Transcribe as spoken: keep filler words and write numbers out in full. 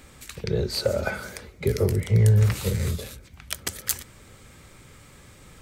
is uh, get over here and